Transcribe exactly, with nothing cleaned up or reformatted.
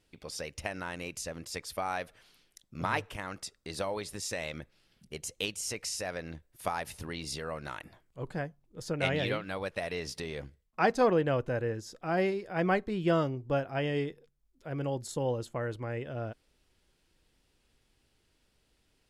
People say ten nine eight seven six five. My count is always the same. It's eight six seven five three zero nine. Okay. So now and yeah, you don't know what that is, do you? I totally know what that is. I, I might be young, but I I'm an old soul as far as my uh